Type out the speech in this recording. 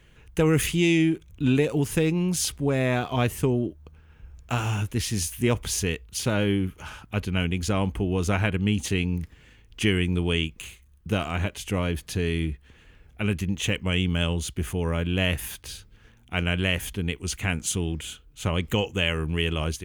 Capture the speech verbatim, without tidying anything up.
There were a few little things where I thought, uh, this is the opposite. So, I don't know, an example was I had a meeting during the week that I had to drive to, and I didn't check my emails before I left, and I left and it was cancelled. So I got there and realised